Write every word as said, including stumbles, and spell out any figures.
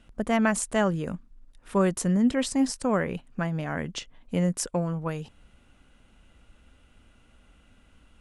But I must tell you, for it's an interesting story, my marriage, in its own way.